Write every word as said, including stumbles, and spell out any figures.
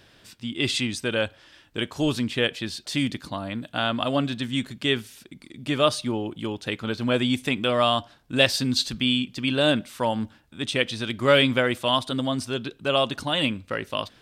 the issues that are that are causing churches to decline. Um, I wondered if you could give give us your your take on it, and whether you think there are lessons to be to be learnt from the churches that are growing very fast and the ones that that are declining very fast.